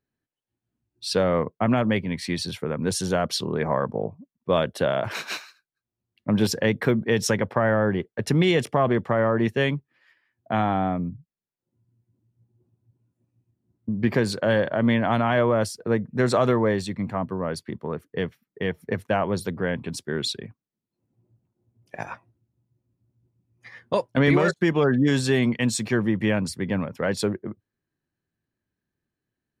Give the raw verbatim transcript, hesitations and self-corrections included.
So I'm not making excuses for them. This is absolutely horrible, but uh, I'm just, it could, it's like a priority. To me, it's probably a priority thing. Um, because I, I mean, on iOS, like there's other ways you can compromise people if, if, if, if that was the grand conspiracy. Yeah. Well, I mean, most were... people are using insecure V P Ns to begin with, right? So